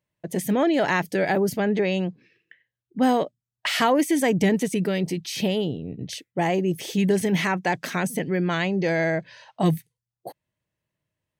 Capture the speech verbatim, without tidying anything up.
a testimonial after, I was wondering, well, how is his identity going to change, right? If he doesn't have that constant reminder of